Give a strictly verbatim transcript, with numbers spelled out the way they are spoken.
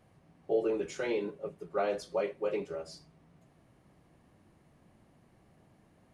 holding the train of the bride's white wedding dress.